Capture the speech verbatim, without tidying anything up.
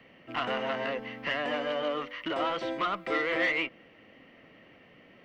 I have lost my brain.